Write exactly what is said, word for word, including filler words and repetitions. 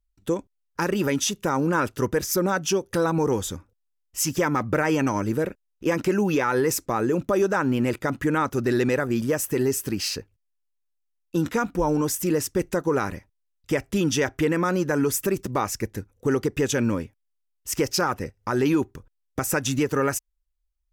arriva in città un altro personaggio clamoroso. Si chiama Brian Oliver e anche lui ha alle spalle un paio d'anni nel campionato delle meraviglie a stelle strisce. In campo ha uno stile spettacolare, che attinge a piene mani dallo street basket, quello che piace a noi. Schiacciate, alley-oop, passaggi dietro la